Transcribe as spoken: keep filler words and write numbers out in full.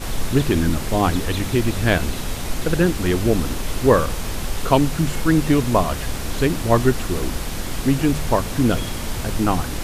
written in a fine, educated hand, evidently a woman, were, "Come to Springfield Lodge, Saint Margaret's Road, Regent's Park tonight at nine.